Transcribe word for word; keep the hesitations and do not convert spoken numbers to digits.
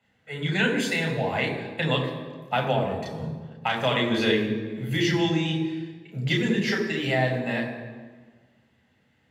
And you can understand why. And look, I bought into him. I thought he was a visually, given the trip that he had in that